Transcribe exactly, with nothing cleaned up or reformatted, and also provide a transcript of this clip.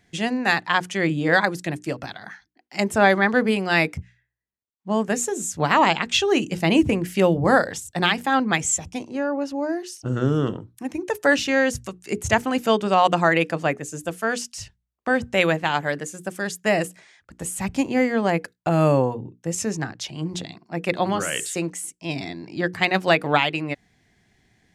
that after a year, I was going to feel better. And so I remember being like, well, this is, wow, I actually, if anything, feel worse. And I found my second year was worse. Oh. I think the first year is, it's definitely filled with all the heartache of like, this is the first birthday without her. This is the first this. But the second year, you're like, oh, this is not changing. Like it almost right. sinks in. You're kind of like riding the